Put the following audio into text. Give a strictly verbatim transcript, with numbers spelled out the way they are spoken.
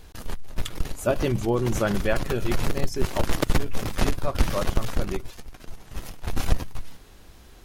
Seitdem wurden seine Werke regelmäßig aufgeführt und vielfach in Deutschland verlegt.